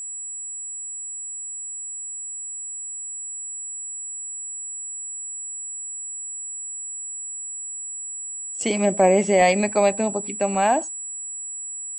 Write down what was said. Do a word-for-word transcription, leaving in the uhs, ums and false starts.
Sí, me parece. Ahí me comentas un poquito más.